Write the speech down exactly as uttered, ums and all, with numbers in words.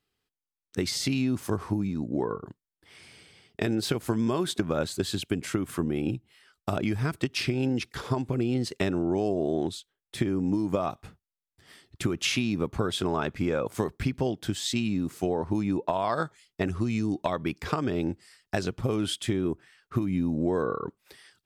They see you for who you were. And so for most of us, this has been true for me, uh, you have to change companies and roles to move up, to achieve a personal I P O, for people to see you for who you are and who you are becoming as opposed to who you were.